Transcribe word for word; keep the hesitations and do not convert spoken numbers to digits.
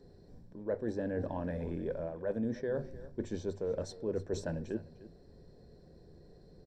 represented on a uh, revenue share, which is just a, a split of percentages.